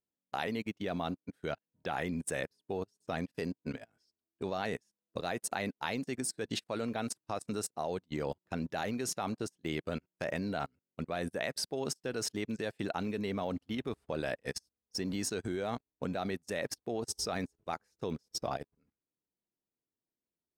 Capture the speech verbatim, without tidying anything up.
einige Diamanten für dein Selbstbewusstsein finden wirst. Du weißt, bereits ein einziges für dich voll und ganz passendes Audio kann dein gesamtes Leben verändern. Und weil Selbstbewusster das Leben sehr viel angenehmer und liebevoller ist, sind diese Höher- und damit Selbstbewusstseinswachstumszeiten.